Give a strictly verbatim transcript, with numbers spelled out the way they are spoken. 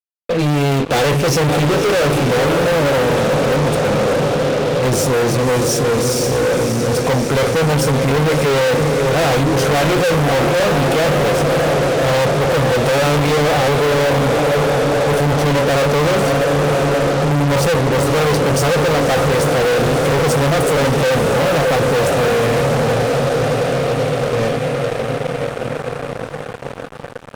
Y parece sencillo, pero al final es, es, es, es, es complejo en el sentido de que ah, hay usuarios del motor y qué haces. Encontrar algo, algo que funcione para todos. No sé, vosotros habéis pensado que la parte esta de, creo que se llama frontend, ¿no? La parte esta de...